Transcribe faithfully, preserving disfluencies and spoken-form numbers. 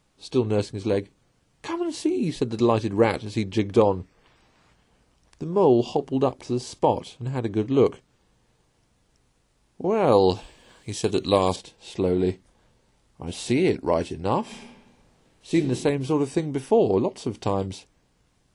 still nursing his leg. "Come and see," said the delighted rat as he jigged on. The mole hobbled up to the spot and had a good look. "Well," he said at last, slowly, "I see it right enough. Seen the same sort of thing before, lots of times."